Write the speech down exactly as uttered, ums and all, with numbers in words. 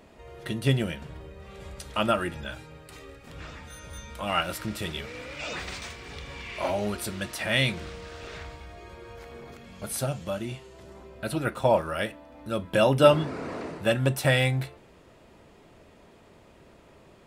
Continuing. I'm not reading that. Alright, let's continue. Oh, it's a Metang. What's up, buddy? That's what they're called, right? No, Beldum, then Metang.